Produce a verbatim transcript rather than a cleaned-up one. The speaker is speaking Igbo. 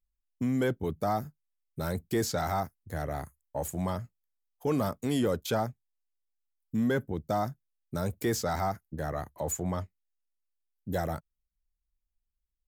mmepụta na nkesa ha gara ọfụma. Hụ na nnyocha, mmepụta na nkesa ha gara ọfụma. Gara